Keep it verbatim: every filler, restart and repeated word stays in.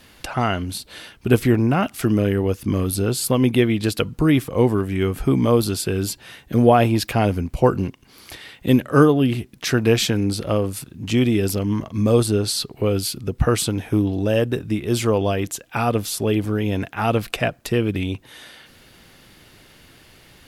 times. But if you're not familiar with Moses, let me give you just a brief overview of who Moses is and why he's kind of important. In early traditions of Judaism, Moses was the person who led the Israelites out of slavery and out of captivity